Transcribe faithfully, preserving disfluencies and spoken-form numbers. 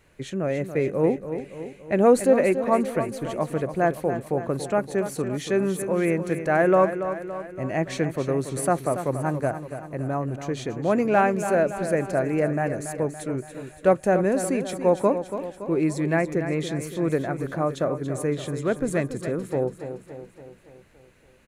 or F A O, and hosted a conference which offered a platform for constructive, solutions-oriented dialogue and action for those who suffer from hunger and malnutrition. Morning Live's uh, presenter Leanne Manus spoke to Doctor Mercy Chikoko, who is United Nations Food and Agriculture Organization's representative for